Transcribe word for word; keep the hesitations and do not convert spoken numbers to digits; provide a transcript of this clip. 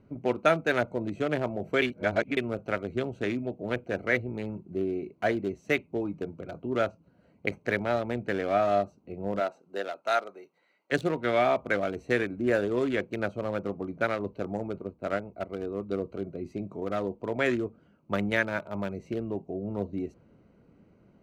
Importante en las condiciones atmosféricas. Aquí en nuestra región seguimos con este régimen de aire seco y temperaturas extremadamente elevadas en horas de la tarde. Eso es lo que va a prevalecer el día de hoy. Aquí en la zona metropolitana los termómetros estarán alrededor de los treinta y cinco grados promedio. Mañana amaneciendo con unos diez.